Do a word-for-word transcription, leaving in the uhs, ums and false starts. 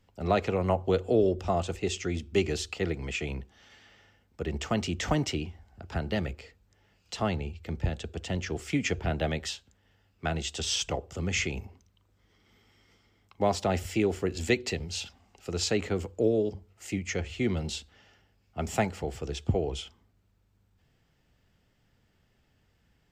And like it or not, we're all part of history's biggest killing machine. But in twenty twenty, a pandemic, tiny compared to potential future pandemics, managed to stop the machine. Whilst I feel for its victims, for the sake of all future humans, I'm thankful for this pause.